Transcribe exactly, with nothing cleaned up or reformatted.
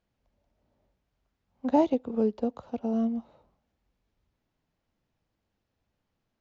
гарик бульдог харламов